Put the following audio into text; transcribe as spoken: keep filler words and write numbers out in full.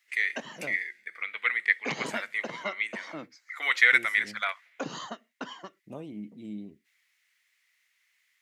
que, que de pronto permitía que uno pasara tiempo en familia, ¿no? Es como chévere Sí, también ese sí. lado. No, y, y